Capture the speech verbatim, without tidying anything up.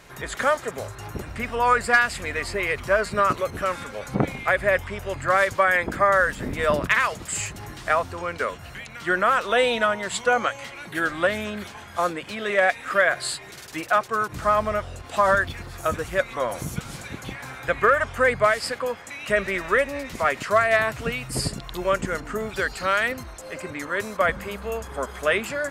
It's comfortable. People always ask me, they say it does not look comfortable. I've had people drive by in cars and yell, ouch, out the window. You're not laying on your stomach. You're laying on the iliac crest, the upper prominent part of the hip bone. The Bird of Prey bicycle can be ridden by triathletes who want to improve their time. It can be ridden by people for pleasure.